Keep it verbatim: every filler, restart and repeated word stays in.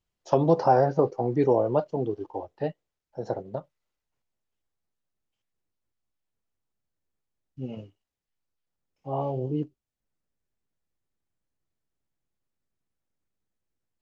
전부 다 해서 경비로 얼마 정도 들 것 같아? 한 사람당? 음. 아, 우리,